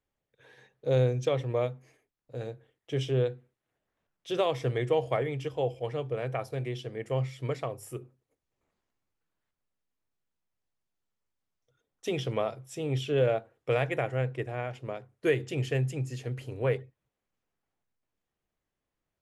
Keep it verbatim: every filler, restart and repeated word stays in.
嗯，叫什么？嗯，就是知道沈眉庄怀孕之后，皇上本来打算给沈眉庄什么赏赐？晋什么？晋是本来给打算给他什么？对，晋升晋级成嫔位。